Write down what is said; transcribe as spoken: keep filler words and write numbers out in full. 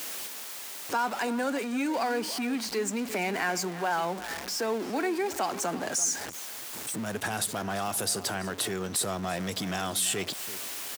Bob, I know that you are a huge Disney fan as well, so what are your thoughts on this? You might have passed by my office a time or two and saw my Mickey Mouse shaking